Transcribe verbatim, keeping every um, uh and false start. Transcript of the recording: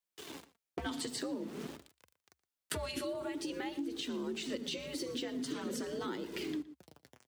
Not at all. For we've already made the charge that Jews and Gentiles alike